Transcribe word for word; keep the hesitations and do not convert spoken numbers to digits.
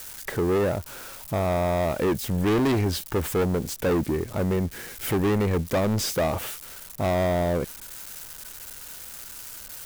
career. Uh, it's really his performance debut. I mean, Fellini had done stuff. Uh,